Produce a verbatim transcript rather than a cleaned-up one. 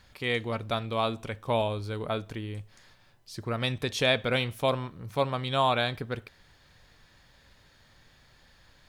che guardando altre cose, altri sicuramente c'è, però in, form- in forma minore, anche perché